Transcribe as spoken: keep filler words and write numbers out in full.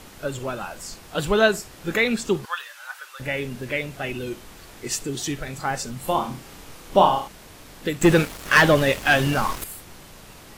as well as. As well as, the game's still brilliant, and I think the game, the gameplay loop is still super enticing and fun, but they didn't add on it enough.